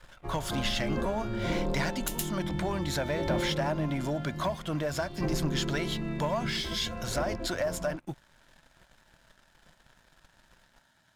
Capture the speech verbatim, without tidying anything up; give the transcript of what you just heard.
Kowdyschenko, der hat die großen Metropolen dieser Welt auf Sternenniveau bekocht und er sagt in diesem Gespräch, Borscht sei zuerst ein